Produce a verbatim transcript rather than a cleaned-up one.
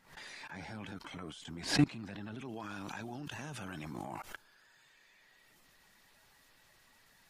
I held her close to me, thinking that in a little while I won't have her anymore.